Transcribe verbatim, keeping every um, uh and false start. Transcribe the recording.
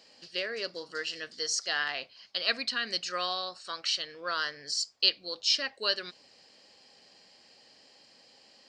variable version of this guy, and every time the draw function runs, it will check whether